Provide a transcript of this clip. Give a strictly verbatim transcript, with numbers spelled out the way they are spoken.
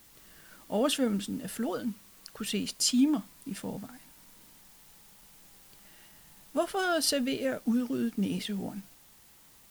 Oversvømmelsen af floden kunne ses timer i forvejen. Hvorfor servere udryddet næsehorn?